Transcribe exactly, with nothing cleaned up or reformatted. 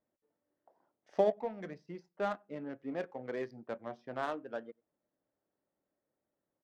Fou congressista en el primer Congrés Internacional de la Llengua.